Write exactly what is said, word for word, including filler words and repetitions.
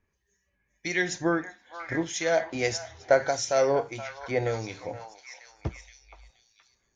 Petersburg, Rusia y está casado y tiene un hijo.